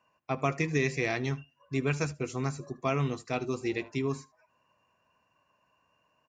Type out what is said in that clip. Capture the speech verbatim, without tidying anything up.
A partir de ese año, diversas personas ocuparon los cargos directivos.